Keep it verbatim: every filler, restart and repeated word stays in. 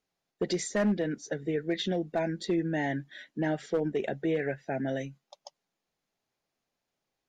The descendants of the original Bantu men now form the Abira family.